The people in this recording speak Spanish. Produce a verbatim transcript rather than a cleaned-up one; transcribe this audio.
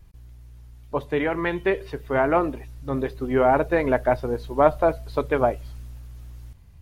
Posteriormente se fue a Londres, donde estudió arte en la casa de subastas Sotheby's.